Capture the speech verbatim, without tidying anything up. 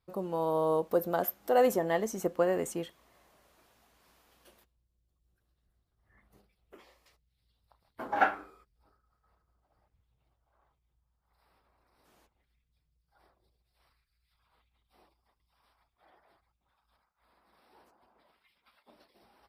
como pues más tradicionales, si se puede decir.